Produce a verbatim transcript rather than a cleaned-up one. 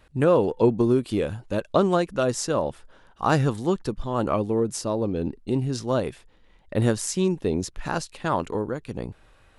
Know, O Bulukiya, that unlike thyself, I have looked upon our Lord Solomon in his life, and have seen things past count or reckoning.